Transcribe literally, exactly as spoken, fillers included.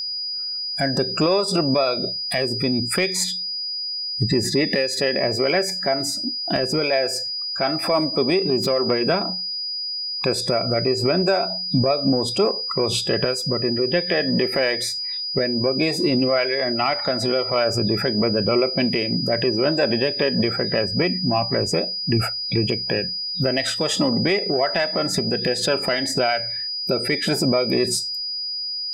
and the closed bug has been fixed, it is retested as well as cons as well as confirmed to be resolved by the tester. That is when the bug moves to closed status. But in rejected defects, when bug is invalid and not considered for as a defect by the development team, that is when the rejected defect has been marked as a rejected. The next question would be, what happens if the tester finds that the fixed bug is